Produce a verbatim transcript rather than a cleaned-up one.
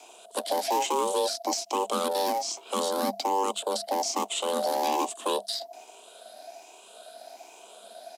The confusion of these distinct ideas has led to much misconception in native creeks.